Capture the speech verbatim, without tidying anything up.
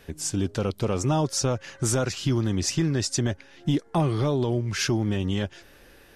Літаратуразнаўца з архіўнымі схільнасцямі і агаломшыў мяне.